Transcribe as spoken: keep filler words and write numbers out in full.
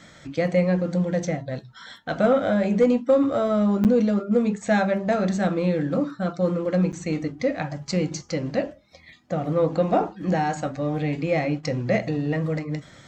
തേങ്ങ കൊത്തും കൂടെ ചാനൽ. അപ്പം ഇതിനിപ്പം ഒന്നുമില്ല, ഒന്നും മിക്സ് ആവേണ്ട ഒരു സമയമേ ഉള്ളൂ. അപ്പോൾ ഒന്നും കൂടെ മിക്സ് ചെയ്തിട്ട് അടച്ചു വെച്ചിട്ടുണ്ട്. തുറന്നു നോക്കുമ്പോൾ ഇതാ സംഭവം റെഡി ആയിട്ടുണ്ട്. എല്ലാം കൂടെ ഇങ്ങനെ